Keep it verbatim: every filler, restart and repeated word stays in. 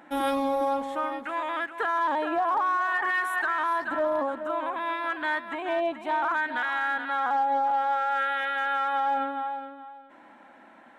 जाना